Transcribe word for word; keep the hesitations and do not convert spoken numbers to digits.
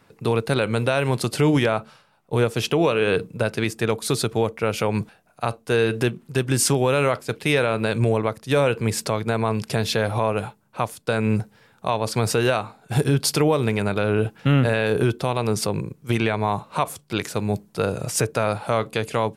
dåligt heller. Men däremot så tror jag, och jag förstår där till viss del också supportrar som att det, det blir svårare att acceptera när målvakt gör ett misstag när man kanske har haft en, ja vad ska man säga, utstrålningen eller mm. eh, uttalanden som William har haft liksom mot att eh, sätta höga krav